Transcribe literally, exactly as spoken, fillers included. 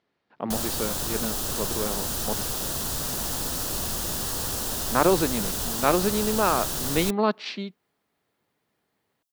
a mohli se jeden za druhého modlit. Narozeniny. Narozeniny má nejmladší